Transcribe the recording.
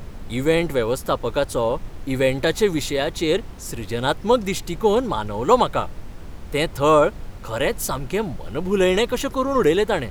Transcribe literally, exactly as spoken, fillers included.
Event वेवस्थापकाचो इव्हेंटाचे विशयाचेर सृजनात्मक दिश्टिकोण मानवलो म्हाका. तें थळ खरेंच सामकें मनभुलयणें कशें करून उडयलें ताणें.